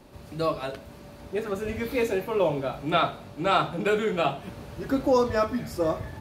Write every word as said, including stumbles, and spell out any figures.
Dog, io sto facendo che piacere per longa. No, no, non da una. Io che come la mia pizza?